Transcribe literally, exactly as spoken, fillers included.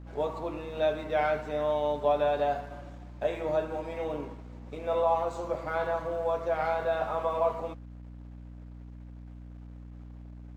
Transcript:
وكل بدعة ضلالة. أيها المؤمنون، إن الله سبحانه وتعالى أمركم